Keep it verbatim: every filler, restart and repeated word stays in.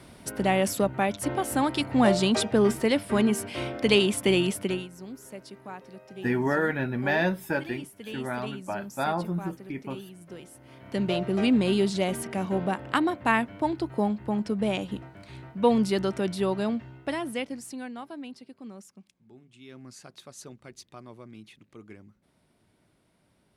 Mostrar a sua participação aqui com a gente pelos telefones três três três um sete quatro três. They were in an immense setting surrounded by thousands of people. Também pelo e-mail jessica arroba amapar ponto com ponto br. Bom dia, doutor Diogo. É um prazer ter o senhor novamente aqui conosco. Bom dia, é uma satisfação participar novamente do programa.